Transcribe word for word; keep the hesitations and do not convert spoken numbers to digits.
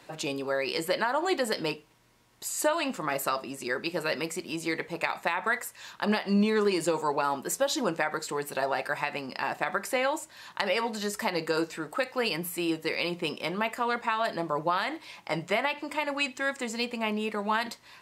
of January is that not only does it make sewing for myself easier because it makes it easier to pick out fabrics. I'm not nearly as overwhelmed, especially when fabric stores that I like are having uh, fabric sales. I'm able to just kind of go through quickly and see if there's anything in my color palette, number one, and then I can kind of weed through if there's anything I need or want.